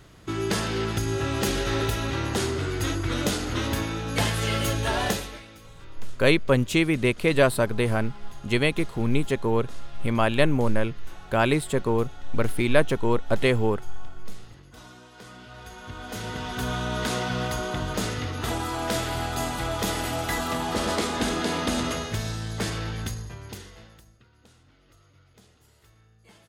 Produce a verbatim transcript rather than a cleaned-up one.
ਕਈ ਪੰਛੀ ਵੀ ਦੇਖੇ ਜਾ ਸਕਦੇ ਹਨ, ਜਿਵੇਂ ਕਿ ਖੂਨੀ ਚਕੋਰ, ਹਿਮਾਲੀਅਨ ਮੋਨਲ, ਕਾਲੀਸ ਚਕੋਰ, ਬਰਫ਼ੀਲਾ ਚਕੋਰ ਅਤੇ ਹੋਰ।